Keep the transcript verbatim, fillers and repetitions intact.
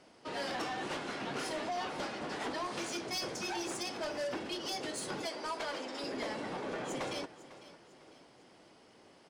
Ce rond, donc, ils étaient utilisés comme piliers de soutènement dans les mines. C'était